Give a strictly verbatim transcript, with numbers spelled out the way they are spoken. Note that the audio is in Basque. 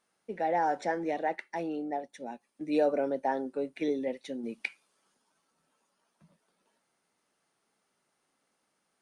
Ez gara otxandiarrak hain indartsuak, dio brometan Koikili Lertxundik.